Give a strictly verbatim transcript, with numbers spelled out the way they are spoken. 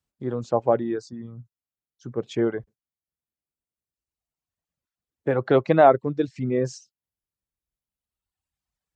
Ir a un safari así, súper chévere. Pero creo que nadar con delfines,